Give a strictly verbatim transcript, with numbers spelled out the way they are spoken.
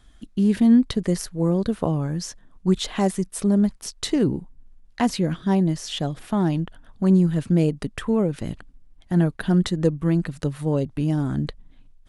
even to this world of ours, which has its limits too, as your highness shall find when you have made the tour of it, and are come to the brink of the void beyond.